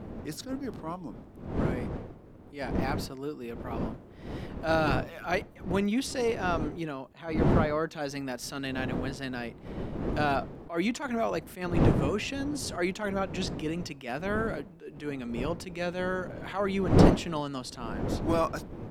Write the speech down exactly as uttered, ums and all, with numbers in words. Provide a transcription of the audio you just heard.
it's going to be a problem. Right. Yeah, absolutely a problem. Uh, I when you say um, you know how you're prioritizing that Sunday night and Wednesday night, uh, are you talking about like family devotions? Are you talking about just getting together, uh, doing a meal together? How are you intentional in those times? Well,